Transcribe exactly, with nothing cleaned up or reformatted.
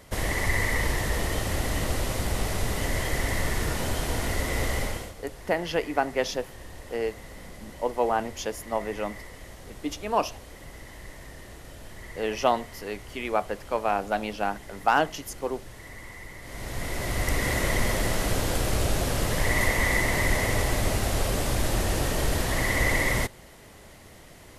Tenże Iwan Geszew y, odwołany przez nowy rząd być nie może. Rząd Kiryła Petkowa zamierza walczyć z korupcją.